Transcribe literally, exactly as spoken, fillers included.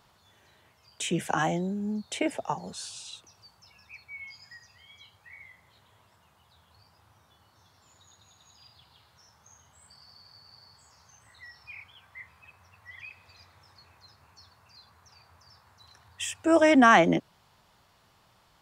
Tief ein, tief aus. Spüre hinein